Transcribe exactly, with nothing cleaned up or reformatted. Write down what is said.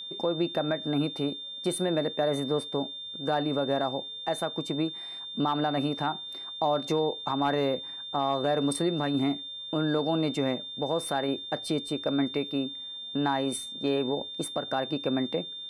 कोई भी कमेंट नहीं थी जिसमें मेरे प्यारे से दोस्तों गाली वगैरह हो, ऐसा कुछ भी मामला नहीं था। और जो हमारे गैर मुस्लिम भाई हैं उन लोगों ने जो है बहुत सारी अच्छी अच्छी कमेंटें की, नाइस ये वो इस प्रकार की कमेंटें